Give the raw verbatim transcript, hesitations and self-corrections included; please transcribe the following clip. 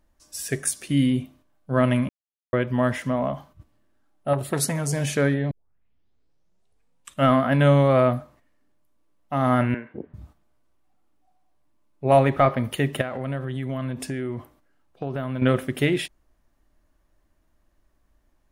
six P running Android Marshmallow. Uh, the first thing I was going to show you, uh, I know uh, on Lollipop and KitKat, whenever you wanted to pull down the notification,